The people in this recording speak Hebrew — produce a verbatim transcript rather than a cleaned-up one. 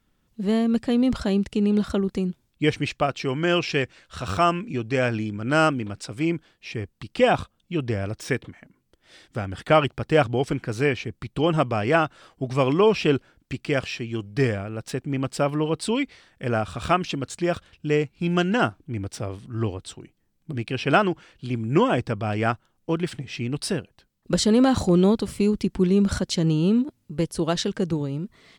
ומקיימים חיים תקינים לחלוטין. יש משפט שאומר שחכם יודע להימנע ממצבים שפיקח יודע לצאת מהם. והמחקר התפתח באופן כזה שפתרון הבעיה הוא כבר לא של פיקח שיודע לצאת ממצב לא רצוי, אלא חכם שמצליח להימנע ממצב לא רצוי. במקרה שלנו, למנוע את הבעיה עוד לפני שהיא נוצרת. בשנים האחרונות הופיעו טיפולים חדשניים בצורה של כדורים,